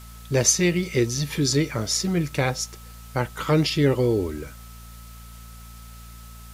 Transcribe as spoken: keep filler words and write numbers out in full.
La série est diffusée en simulcast par Crunchyroll.